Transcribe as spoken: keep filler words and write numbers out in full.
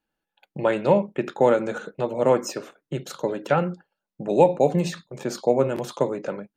Майно підкорених новгородців і псковитян було повністю конфісковане московитами